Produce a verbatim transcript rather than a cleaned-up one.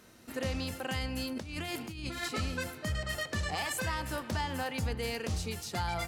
Mi prendi in giro e dici è stato bello, arrivederci, ciao.